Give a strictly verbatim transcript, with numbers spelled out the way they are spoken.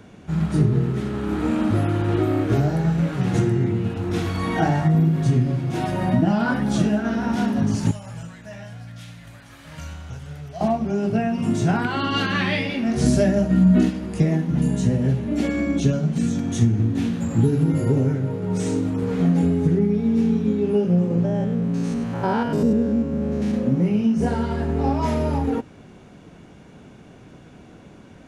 Than time itself can tell, just two little words, three little letters, I means I